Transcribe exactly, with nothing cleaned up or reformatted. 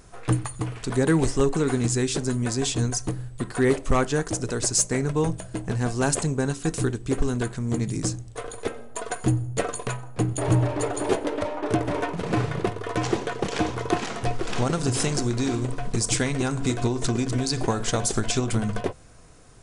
Together with local organizations and musicians, we create projects that are sustainable and have lasting benefit for the people in their communities. One of the things we do is train young people to lead music workshops for children.